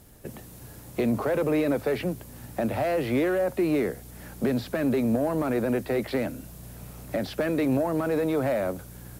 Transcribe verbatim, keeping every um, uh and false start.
incredibly inefficient, and has year after year been spending more money than it takes in. And spending more money than you have